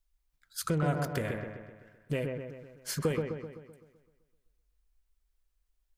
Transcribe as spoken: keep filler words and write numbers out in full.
少なくて、で、すごい